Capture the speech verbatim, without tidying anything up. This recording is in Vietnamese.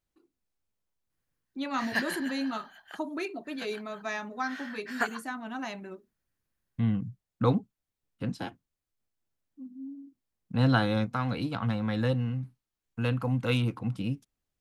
Nhưng mà một đứa sinh viên mà không biết một cái gì mà vào một quăng công việc như vậy thì sao mà nó làm được? Ừ, đúng, chính xác. Ừ. Nên là tao nghĩ dạo này mày lên lên công ty thì cũng chỉ